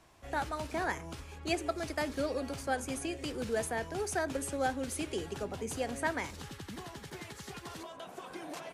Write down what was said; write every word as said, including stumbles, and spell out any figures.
Tak mau kalah, ia sempat mencetak gol untuk Swansea City U dua puluh satu saat bersua Hull City di kompetisi yang sama.